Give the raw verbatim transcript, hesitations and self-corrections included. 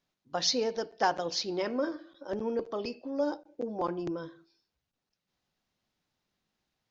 Va ser adaptada al cinema en una pel·lícula homònima.